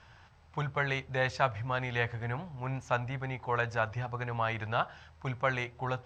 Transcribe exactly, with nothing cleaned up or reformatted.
പുൽപ്പള്ളി ദേശാഭിമാനി ലേഖകനും മുൻ സന്ദീപനി കോളേജ് അധ്യാപകനുമായിരുന്ന പുൽപ്പള്ളി കുളത്തൂർ